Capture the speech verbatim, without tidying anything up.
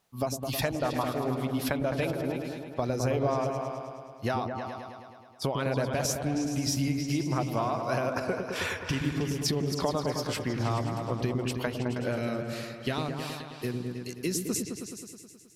was Defender machen und wie Defender denken, weil er selber, ja, so einer der besten, die es je gegeben hat, war, äh, die die Position des Cornerbacks gespielt haben und dementsprechend, äh, ja, ist es